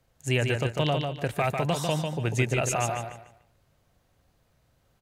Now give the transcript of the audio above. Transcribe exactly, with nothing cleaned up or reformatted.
زيادة الطلب ترفع التضخم وبتزيد الأسعار.